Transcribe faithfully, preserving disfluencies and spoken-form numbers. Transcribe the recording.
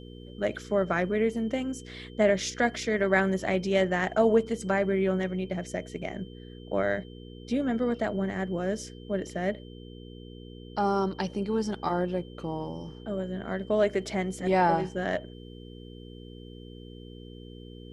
like for vibrators and things that are structured around this idea that, oh, with this vibrator, you'll never need to have sex again. Or do you remember what that one ad was? What it said? Um, I think it was an article. Oh, it was an article? Like the ten seconds yeah. that...